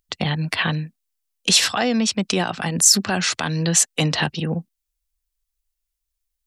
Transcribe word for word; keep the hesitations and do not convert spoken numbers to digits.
werden kann. Ich freue mich mit dir auf ein super spannendes Interview.